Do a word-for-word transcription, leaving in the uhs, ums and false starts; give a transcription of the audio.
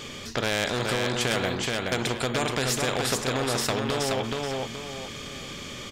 spre încă un challenge, pentru că doar peste o săptămână sau două